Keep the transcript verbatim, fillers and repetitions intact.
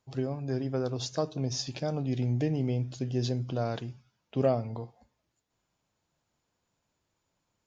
Il nome deriva dallo stato messicano di rinvenimento degli esemplari: Durango.